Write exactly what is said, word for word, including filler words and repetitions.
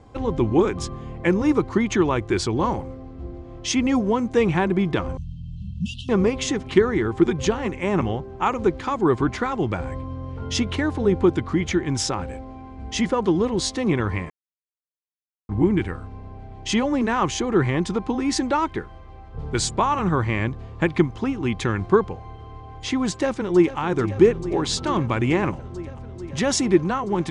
middle of the woods and leave a creature like this alone. She knew one thing had to be done: making a makeshift carrier for the giant animal out of the cover of her travel bag. She carefully put the creature inside it. She felt a little sting in her hand. It wounded her. She only now showed her hand to the police and doctor. The spot on her hand had completely turned purple. She was definitely either bit or stung by the animal. Jessie did not want to